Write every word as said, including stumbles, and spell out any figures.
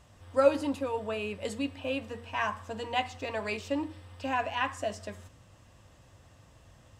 rose into a wave as we paved the path for the next generation to have access to